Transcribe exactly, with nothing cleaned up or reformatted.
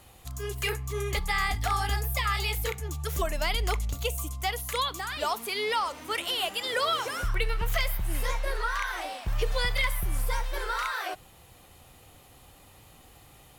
fjorten, dette er et år og en særlig sorten. Nå får det være nok, ikke sitt der og sov. Nei. La oss til lage vår egen lov. Ja. Bli med på festen. syttende mai. Hypp på den dressen. syttende mai.